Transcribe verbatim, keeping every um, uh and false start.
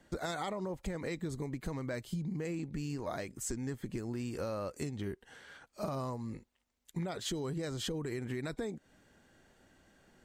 I, I don't know if Cam Akers is going to be coming back. He may be like significantly uh, injured. Um, I'm not sure. He has a shoulder injury, and I think